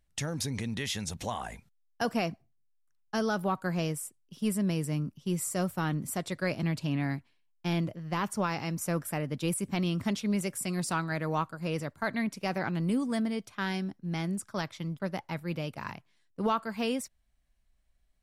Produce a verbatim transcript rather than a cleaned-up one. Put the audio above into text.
Terms and conditions apply. Okay. I love Walker Hayes. He's amazing. He's so fun, such a great entertainer. And that's why I'm so excited that JCPenney and country music singer-songwriter Walker Hayes are partnering together on a new limited time men's collection for the everyday guy. The Walker Hayes